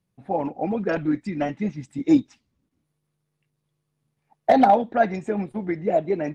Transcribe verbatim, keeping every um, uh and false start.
four omo graduate in nineteen sixty-eight and our project say must be there nineteen